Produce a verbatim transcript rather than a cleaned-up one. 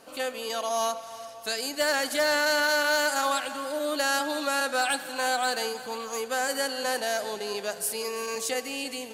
كبيرا فإذا جاء وعد أولاهما بعثنا عليكم عبادا لنا أولي بأس شديد